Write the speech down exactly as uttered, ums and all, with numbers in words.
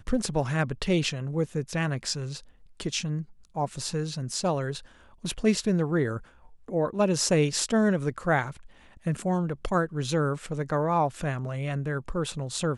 principal habitation, with its annexes, kitchen, offices, and cellars, was placed in the rear, or let us say stern of the craft, and formed a part reserved for the Garral family and their personal servants.